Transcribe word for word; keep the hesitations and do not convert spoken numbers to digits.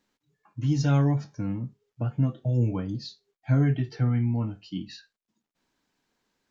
These are often, but not always, hereditary monarchies.